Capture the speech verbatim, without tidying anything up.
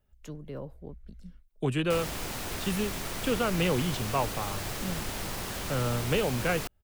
主流货币？我觉得其实就算没有疫情爆发，嗯，呃，没有我们刚才